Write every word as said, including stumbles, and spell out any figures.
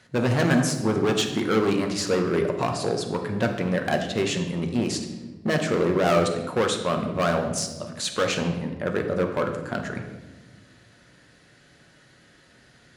The vehemence with which the early anti-slavery apostles were conducting their agitation in the East naturally roused a corresponding violence of expression in every other part of the country.